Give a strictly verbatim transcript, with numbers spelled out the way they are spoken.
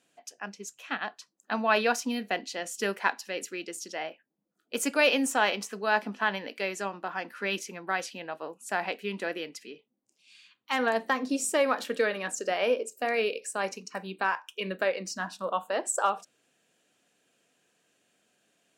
and his cat, and why yachting and adventure still captivates readers today. It's a great insight into the work and planning that goes on behind creating and writing a novel, so I hope you enjoy the interview. Emma, thank you so much for joining us today. It's very exciting to have you back in the Boat International office after